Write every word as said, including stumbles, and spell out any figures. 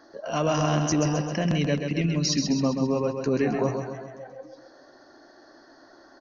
abahanzi bahatanira Primus Guma Guma batorerwaho